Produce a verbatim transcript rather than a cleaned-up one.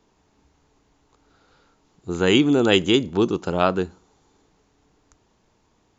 взаимно найдеть будут рады